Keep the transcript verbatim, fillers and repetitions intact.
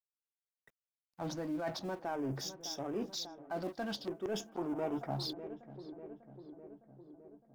Els derivats metàl·lics sòlids adopten estructures polimèriques.